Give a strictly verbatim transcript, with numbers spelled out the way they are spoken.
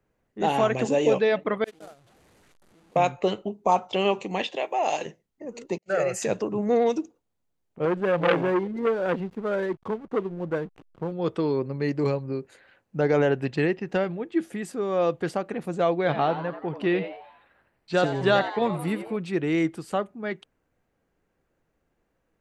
E ah, fora que eu vou aí, poder ó, aproveitar. Patrão, o patrão é o que mais trabalha. É o que tem que não, gerenciar todo mundo. Pois é, mas aí a gente vai. Como todo mundo é. Como eu tô no meio do ramo do, da galera do direito, então é muito difícil o pessoal querer fazer algo errado, né? Porque já, já convive com o direito, sabe como é que.